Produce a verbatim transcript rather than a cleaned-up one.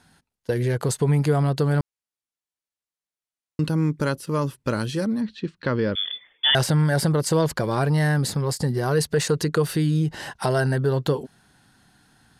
Takže jako vzpomínky mám na tom jenom. On tam pracoval v pražiarniach či v kaviarně? Já jsem, já jsem pracoval v kavárně, my jsme vlastně dělali specialty coffee, ale nebylo to